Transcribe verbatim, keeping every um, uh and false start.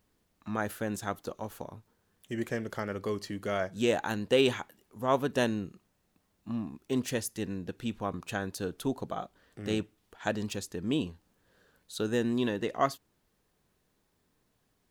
my friends have to offer. He became the kind of the go-to guy. Yeah, and they, ha- rather than mm, interest in the people I'm trying to talk about, mm. they had interest in me. So then, you know, they asked